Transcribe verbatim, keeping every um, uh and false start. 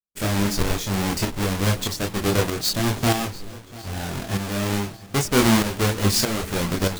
foam insulation and take real rip, just like we did over at Stonecroft. Uh, and then this building will get a solar field that goes